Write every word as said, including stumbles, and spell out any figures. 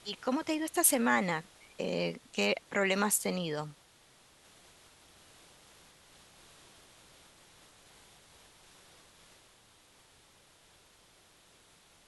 ¿Y cómo te ha ido esta semana? Eh, ¿qué problemas has tenido?